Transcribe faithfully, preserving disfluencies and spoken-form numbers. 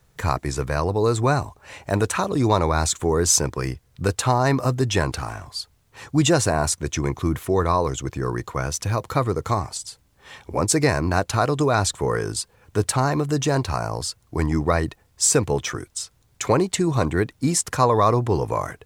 Copies available as well, and the title you want to ask for is simply The Time of the Gentiles. We just ask that you include four dollars with your request to help cover the costs. Once again, that title to ask for is The Time of the Gentiles when you write Simple Truths, twenty-two hundred East Colorado Boulevard,